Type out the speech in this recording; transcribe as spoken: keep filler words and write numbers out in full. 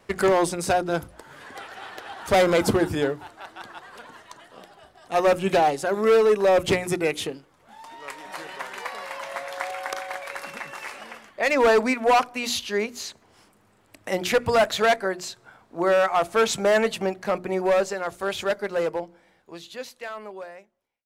girls inside the Playmates with you. I love you guys. I really love Jane's Addiction. Anyway, we'd walk these streets, and Triple X Records, where our first management company was and our first record label, was just down the way.